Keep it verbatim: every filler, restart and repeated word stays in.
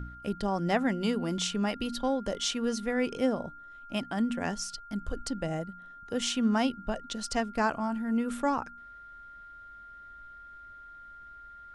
A doll never knew when she might be told that she was very ill, and undressed and put to bed, though she might but just have got on her new frock.